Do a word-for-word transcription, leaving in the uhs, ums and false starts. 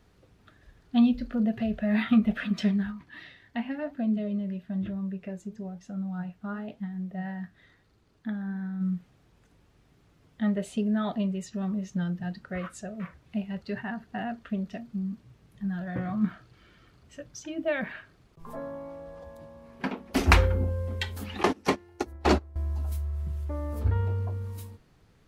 I need to put the paper in the printer now. I have a printer in a different room because it works on Wi-Fi, and uh, um, and the signal in this room is not that great, so I had to have a printer in another room. So see you there.